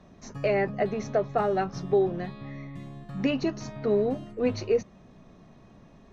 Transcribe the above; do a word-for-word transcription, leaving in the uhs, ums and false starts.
and a distal phalanx bone. Digits two, which is